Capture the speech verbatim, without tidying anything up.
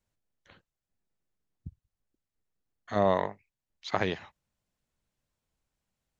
اه، صحيح.